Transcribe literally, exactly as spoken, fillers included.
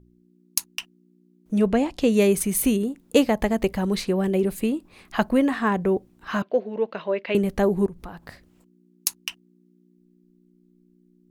Nyũmba ya K I C C ĩ gatagatĩ ka mũciĩ wa Nairobi hakuhĩ na handũ ha kũhurũka hoĩkaine ta Uhuru Park.